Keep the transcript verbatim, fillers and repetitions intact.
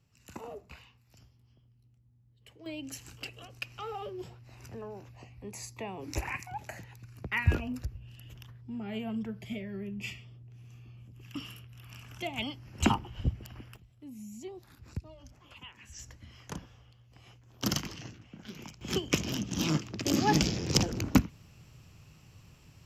Oh. Twigs. Oh. And, and stone. Ow. My undercarriage. Then, zoom past. What?